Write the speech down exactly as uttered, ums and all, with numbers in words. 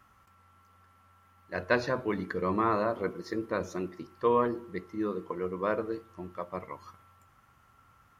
La talla policromada representa a San Cristóbal vestido de color verde con capa roja.